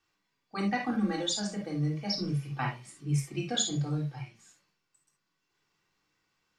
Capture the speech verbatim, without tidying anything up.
Cuenta con numerosas dependencias municipales y distritos en todo el país.